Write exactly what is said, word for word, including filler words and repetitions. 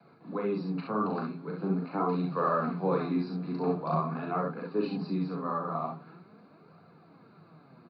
ways internally within the county for our employees and people, um, and our efficiencies of our uh,